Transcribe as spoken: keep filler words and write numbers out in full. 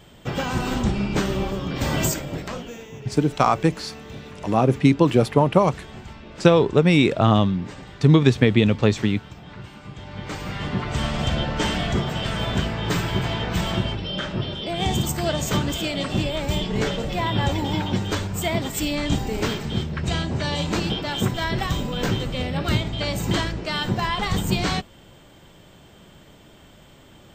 Sensitive topics. A lot of people just won't talk. So let me, um, to move this maybe in a place where you